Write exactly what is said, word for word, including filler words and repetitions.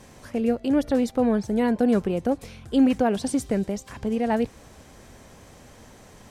Evangelio y nuestro obispo Monseñor Antonio Prieto invitó a los asistentes a pedir a la Virgen